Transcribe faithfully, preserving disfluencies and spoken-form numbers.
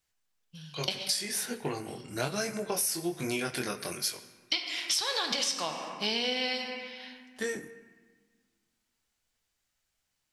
がえ、小さい頃あの、長芋がすごく苦手だったんですよ。え、そうなんですか。ええ。で、